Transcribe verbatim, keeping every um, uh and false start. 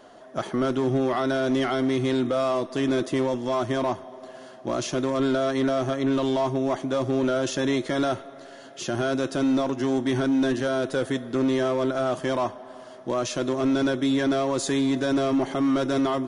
أحمده على نعمه الباطنة والظاهرة، وأشهد أن لا إله إلا الله وحده لا شريك له شهادة نرجو بها النجاة في الدنيا والآخرة، وأشهد أن نبينا وسيدنا محمدًا عبد